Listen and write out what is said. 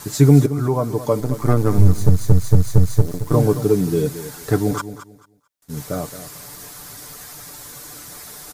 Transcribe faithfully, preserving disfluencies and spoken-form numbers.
지금 이제 근로 감독관들은 그런 점은 그런 것들은 이제 대부분 그러니까